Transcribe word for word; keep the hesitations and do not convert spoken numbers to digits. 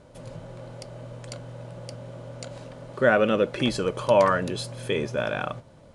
grab another piece of the car and just phase that out.